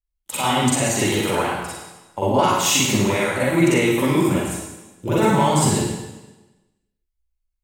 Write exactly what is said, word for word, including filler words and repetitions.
Time-tested gift wrapped. A watch she can wear every day for movement. With her mom's in it.